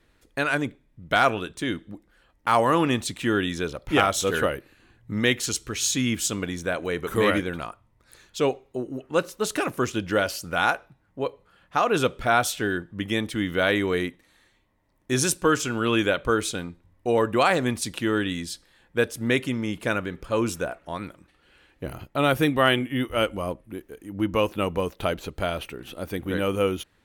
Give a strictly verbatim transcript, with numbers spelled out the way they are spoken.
and I think battled it too. Our own insecurities as a pastor yeah, that's right. makes us perceive somebody's that way, but Correct. maybe they're not. So let's let's kind of first address that. What? How does a pastor begin to evaluate, is this person really that person, or do I have insecurities that's making me kind of impose that on them? Yeah, and I think, Brian, you uh, well, we both know both types of pastors. I think we right. know those